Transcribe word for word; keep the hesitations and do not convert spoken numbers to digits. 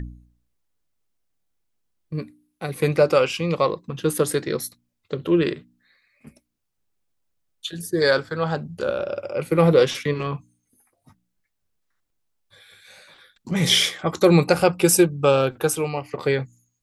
م- ألفين وتلاتة وعشرين غلط، مانشستر سيتي يا اسطى. انت بتقول ايه؟ تشيلسي ألفين وواحد، آه، ألفين وواحد وعشرين اه. ماشي. اكتر منتخب كسب آه، كأس الأمم الأفريقية.